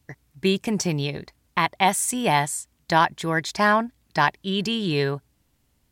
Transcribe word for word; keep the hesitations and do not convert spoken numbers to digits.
Be continued at s c s dot georgetown dot e d u